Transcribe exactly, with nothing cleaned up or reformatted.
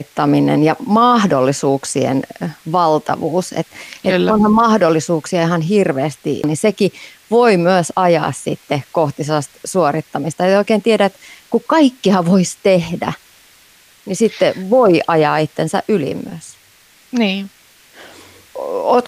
suorittaminen ja mahdollisuuksien valtavuus. Et, et onhan mahdollisuuksia ihan hirveästi, niin sekin voi myös ajaa sitten kohti sellaista suorittamista. Et oikein tiedä, että kun kaikkihan voisi tehdä, niin sitten voi ajaa itsensä yli myös. Niin. Oletko